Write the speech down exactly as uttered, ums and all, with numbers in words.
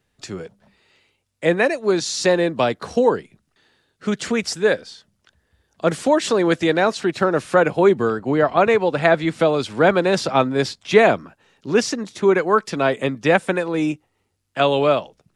to it. And then it was sent in by Corey, who tweets this. Unfortunately, with the announced return of Fred Hoiberg, we are unable to have you fellas reminisce on this gem. Listened to it at work tonight and definitely LOL'd.